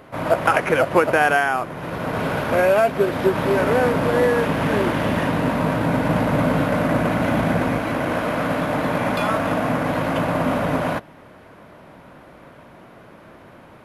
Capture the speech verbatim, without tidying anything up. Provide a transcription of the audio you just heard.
I could have put that out. Hey, I could have put that right there, too.